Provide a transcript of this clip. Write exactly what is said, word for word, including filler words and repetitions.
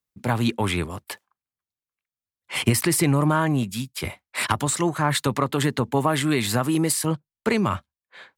praví o život. Jestli jsi normální dítě a posloucháš to, protože to považuješ za výmysl, prima.